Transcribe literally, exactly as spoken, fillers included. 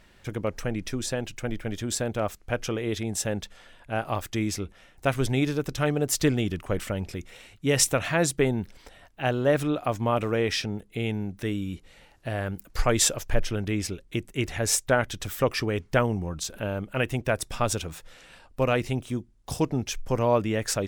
Took about twenty-two cent, twenty, twenty-two cent off petrol, eighteen cent uh, off diesel. That was needed at the time, and it's still needed, quite frankly. Yes, there has been a level of moderation in the um, price of petrol and diesel. It it has started to fluctuate downwards, um, and I think that's positive. But I think you couldn't put all the excise